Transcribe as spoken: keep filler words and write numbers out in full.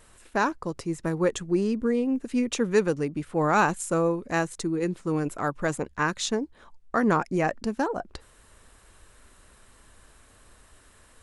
faculties by which we bring the future vividly before us so as to influence our present action are not yet developed.